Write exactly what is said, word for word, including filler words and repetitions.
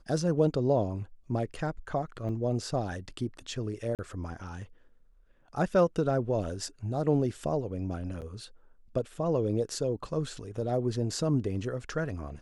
As I went along, my cap cocked on one side to keep the chilly air from my eye, I felt that I was not only following my nose, but following it so closely that I was in some danger of treading on it.